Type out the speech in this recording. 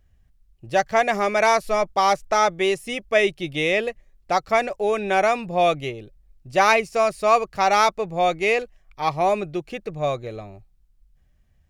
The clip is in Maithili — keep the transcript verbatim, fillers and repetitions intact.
जखन हमरासँ पास्ता बेसी पकि गेल तखन ओ नरम भऽ गेल जाहिसँ सब खराप भऽ गेल आ हम दुखित भऽ गेलहुँ।